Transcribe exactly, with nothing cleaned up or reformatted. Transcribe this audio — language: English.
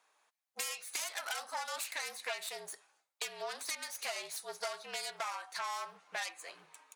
The extent of O'Connell's transgressions in one student's case was documented by Time magazine.